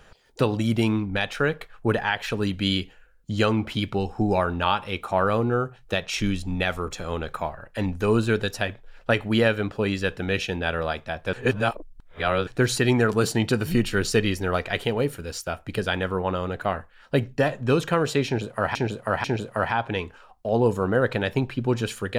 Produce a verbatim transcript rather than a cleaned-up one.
the leading metric would actually be young people who are not a car owner that choose never to own a car. And those are the type, like we have employees at the Mission that are like that. that they're sitting there listening to the future of cities and they're like, I can't wait for this stuff because I never want to own a car. Like that, those conversations are, are, are, are happening all over America. And I think people just forget